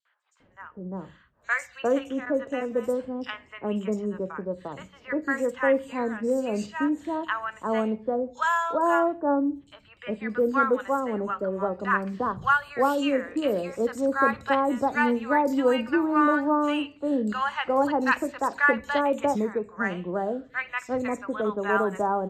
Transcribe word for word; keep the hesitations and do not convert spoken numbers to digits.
No. no. First, we First, take, we care, take care of the business, and then we get to the fun. This is your first time here on C-Shop. I want to say, welcome. If you've been here before, I want to say welcome on back. While you're here, if your subscribe button is red, you are doing the wrong thing. Go ahead and click that subscribe button. Make it turn gray. Right next to there's a little bell.